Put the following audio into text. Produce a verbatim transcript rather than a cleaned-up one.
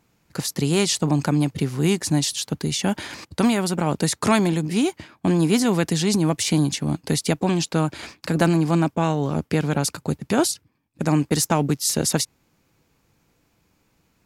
встреть, чтобы он ко мне привык, значит, что-то еще. Потом я его забрала. То есть кроме любви он не видел в этой жизни вообще ничего. То есть я помню, что когда на него напал первый раз какой-то пес, когда он перестал быть совсем